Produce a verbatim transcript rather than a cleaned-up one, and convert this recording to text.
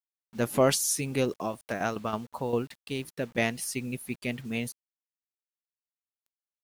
The first single of the album, "Cold", gave the band significant mainstream success.